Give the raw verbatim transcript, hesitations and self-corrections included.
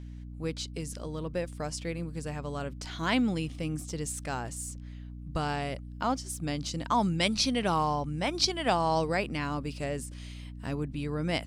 which is a little bit frustrating because I have a lot of timely things to discuss. But I'll just mention, I'll mention it all, mention it all right now because I would be remiss.